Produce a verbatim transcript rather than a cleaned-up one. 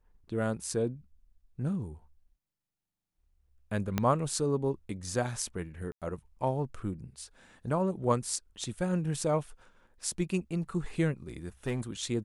Durant said, "No." And the monosyllable exasperated her out of all prudence, and all at once she found herself speaking incoherently the things which she had